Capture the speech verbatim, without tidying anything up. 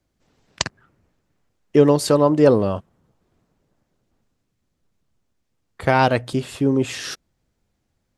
Eu não sei o nome dele, não. Cara, que filme